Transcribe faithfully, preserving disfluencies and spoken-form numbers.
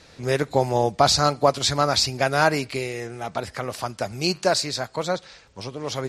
ver cómo pasan cuatro semanas sin ganar y que aparezcan los fantasmitas y esas cosas. Vosotros lo sabéis